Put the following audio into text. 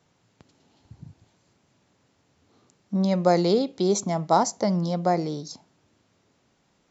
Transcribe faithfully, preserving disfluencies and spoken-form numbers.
не болей песня баста не болей